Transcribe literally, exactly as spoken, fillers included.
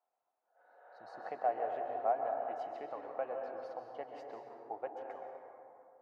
Ce secrétariat général est situé dans le Palazzo San Callisto au Vatican.